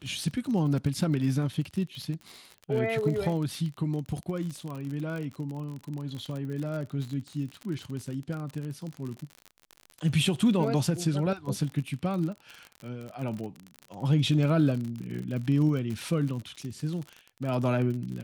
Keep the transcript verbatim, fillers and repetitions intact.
je sais plus comment on appelle ça, mais les infectés, tu sais. Euh, ouais, tu oui, comprends ouais. aussi comment, pourquoi ils sont arrivés là et comment, comment ils en sont arrivés là, à cause de qui et tout. Et je trouvais ça hyper intéressant pour le coup. Et puis surtout, dans, ouais, dans cette saison-là, dans celle que tu parles, là, euh, alors bon, en règle générale, la, la B O, elle est folle dans toutes les saisons. Mais alors dans la, la,